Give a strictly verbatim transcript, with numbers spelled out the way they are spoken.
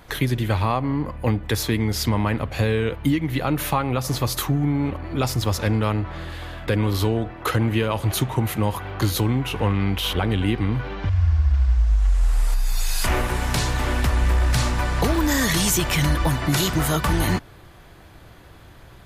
Krise, die wir haben. Und deswegen ist immer mein Appell, irgendwie anfangen, lass uns was tun, lass uns was ändern. Denn nur so können wir auch in Zukunft noch gesund und lange leben. Ohne Risiken und Nebenwirkungen.